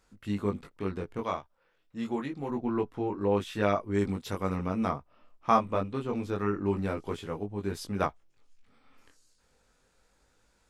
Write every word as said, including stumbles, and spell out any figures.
비건 특별대표가 이고리 모르굴로프 러시아 외무차관을 만나 한반도 정세를 논의할 것이라고 보도했습니다.